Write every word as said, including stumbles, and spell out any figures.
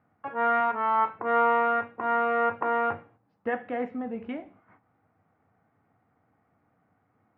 step क्या है इसमें देखिए,